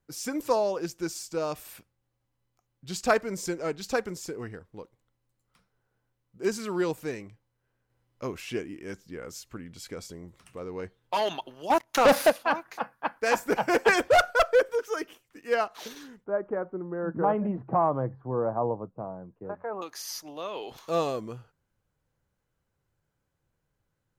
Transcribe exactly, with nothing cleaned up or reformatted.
synthol is this stuff. Just type in synth. Uh, just type in synth. We're here. Look, this is a real thing. Oh shit! It's, yeah, it's pretty disgusting. By the way. Oh my, what the fuck? That's the. It looks like yeah, that Captain America. nineties comics were a hell of a time, kid. That guy looks slow. Um.